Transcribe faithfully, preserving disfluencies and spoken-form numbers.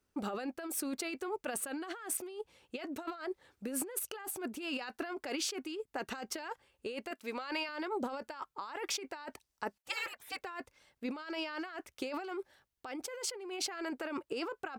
भवन्तं सूचयितुं प्रसन्नः अस्मि यत् भवान् बिज़नेस् क्लास् मध्ये यात्रां करिष्यति तथा च एतत् विमानयानं भवता आरक्षितात् अत्यारक्षितात् विमानयानात् केवलं पञ्चदश निमेषानन्तरम् एव प्राप्यते।